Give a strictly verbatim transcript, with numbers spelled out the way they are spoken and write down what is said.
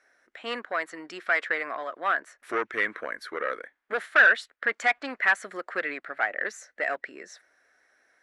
pain points in DeFi trading all at once. Four pain points. What are they? Well, first, protecting passive liquidity providers, the L Ps.